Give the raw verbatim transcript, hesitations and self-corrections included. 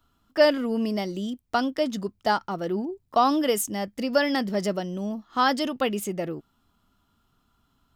Locker ರೂಮಿನಲ್ಲಿ ಪಂಕಜ್ ಗುಪ್ತಾ ಅವರು ಕಾಂಗ್ರೆಸ್‌ನ ತ್ರಿವರ್ಣ ಧ್ವಜವನ್ನು ಹಾಜರುಪಡಿಸಿದರು.